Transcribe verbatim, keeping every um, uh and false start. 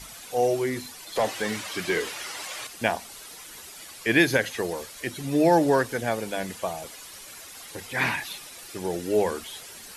always something to do. Now, it is extra work. It's more work than having a nine to five. But gosh, the rewards.